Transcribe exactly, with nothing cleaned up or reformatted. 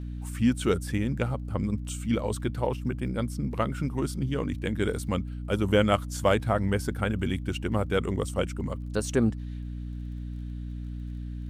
viel zu erzählen gehabt, haben uns viel ausgetauscht mit den ganzen Branchengrößen hier und ich denke, da ist man, also wer nach zwei Tagen Messe keine belegte Stimme hat, der hat irgendwas falsch gemacht. Das stimmt.